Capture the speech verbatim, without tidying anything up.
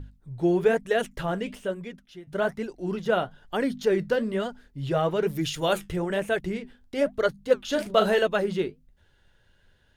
गोव्यातल्या स्थानिक संगीत क्षेत्रातील ऊर्जा आणि चैतन्य यावर विश्वास ठेवण्यासाठी ते प्रत्यक्षच बघायला पाहिजे.